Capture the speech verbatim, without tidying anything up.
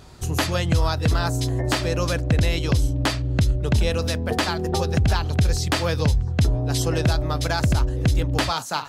Es un sueño, además, espero verte en ellos. No quiero despertar después de estar los tres si puedo. La soledad me abraza, el tiempo pasa,